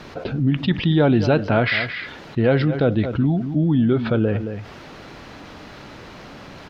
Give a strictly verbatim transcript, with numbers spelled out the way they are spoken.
multiplia les attaches et ajouta des clous où il le fallait.